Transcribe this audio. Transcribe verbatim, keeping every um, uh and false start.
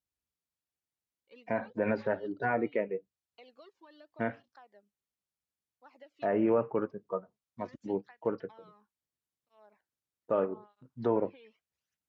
ها، ده الجولف انا ولا سهلتها عليك يا الكرة؟ بيه. الجولف ولا كرة ها. القدم؟ واحدة فيهم. ايوه، كرة القدم. كرة مظبوط، القدم، كرة القدم. اه. كورة. طيب، دورك. اوكي.